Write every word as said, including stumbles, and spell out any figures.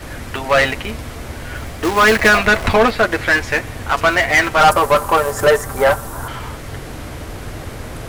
Do while की। Do while के अंदर थोड़ा सा डिफरेंस है, अपन ने एन बराबर वन को इनिशियलाइज किया,